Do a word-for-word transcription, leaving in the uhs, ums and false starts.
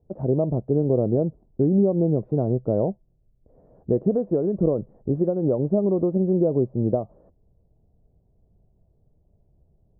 자리만 바뀌는 거라면 의미 없는 혁신 아닐까요? 네, 케이비에스 열린 토론, 이 시간은 영상으로도 생중계하고 있습니다.